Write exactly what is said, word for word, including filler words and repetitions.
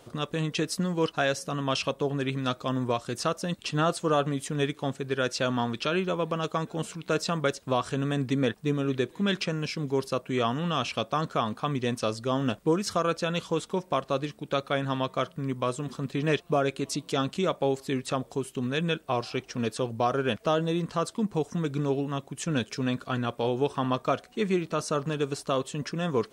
Նախնապահնջեցնում, որ Հայաստանում աշխատողների հիմնականում վախեցած են, չնայած որ Արմենությունների կոնֆեդերացիայում անվճար իրավաբանական կոնսուլտացիան, բայց վախենում են դիմել։ Դիմելու դեպքում էլ չեն նշում գործատուի անունը, աշխատանքը, անգամ իրենց ազգանունը։ Բորիս Խառատյանի խոսքով պարտադիր կൂട്ടակային համակարգն ունի բազում խնդիրներ, բարեկեցիկ կյանքի, ապահովության խոստումներն էլ արժեք չունեցող բառեր են։ Տարիների ընթացքում փոխվում է գնողունակությունը, չունենք այն ապահովող համակարգ, եւ երիտասարդները վստահություն չունեն, որ